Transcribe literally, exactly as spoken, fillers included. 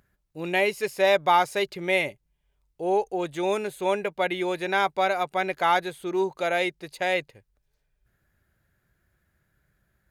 उन्नैस सए बासठिमे, ओ ओज़ोन सोंड परियोजना पर अपन काज सुरुह करैत छथि।